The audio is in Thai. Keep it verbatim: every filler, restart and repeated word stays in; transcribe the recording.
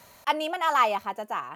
อันนี้มันอะไรอะคะจ๊ะจ๋า